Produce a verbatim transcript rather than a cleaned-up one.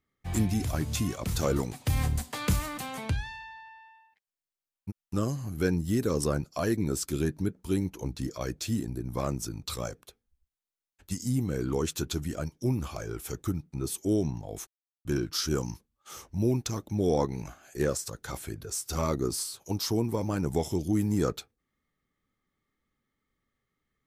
in die I T-Abteilung. Na, wenn jeder sein eigenes Gerät mitbringt und die I T in den Wahnsinn treibt. Die E-Mail leuchtete wie ein Unheil verkündendes Ohm auf Bildschirm. Montagmorgen, erster Kaffee des Tages, und schon war meine Woche ruiniert.